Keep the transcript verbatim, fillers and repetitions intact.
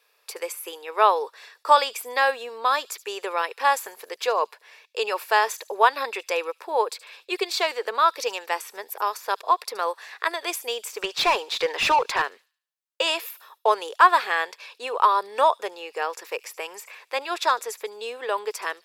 to this senior role. Colleagues know you might be the right person for the job. In your first one hundred day report, you can show that the marketing investments are suboptimal and that this needs to be changed in the short term. If, on the other hand, you are not the new girl to fix things, then your chances for new longer-term